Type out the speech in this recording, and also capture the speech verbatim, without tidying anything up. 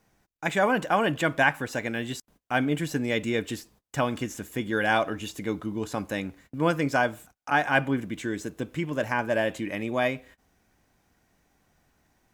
Actually, I want to I want to jump back for a second. I just I'm interested in the idea of just telling kids to figure it out or just to go Google something. One of the things I've I, I believe to be true is that the people that have that attitude anyway